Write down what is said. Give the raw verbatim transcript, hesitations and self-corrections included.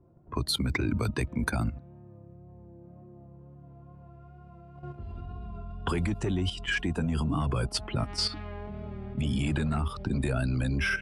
Putzmittel überdecken kann. Brigitte Licht steht an ihrem Arbeitsplatz. Wie jede Nacht, in der ein Mensch